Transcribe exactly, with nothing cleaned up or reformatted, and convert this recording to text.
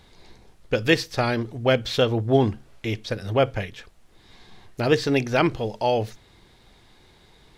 but this time web server won eighty percent of the web page. Now this is an example of